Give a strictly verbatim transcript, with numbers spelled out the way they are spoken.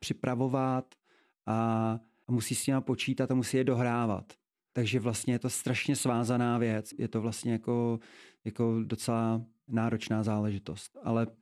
připravovat a musí s těma počítat a musí je dohrávat. Takže vlastně je to strašně svázaná věc. Je to vlastně jako, jako docela náročná záležitost. Ale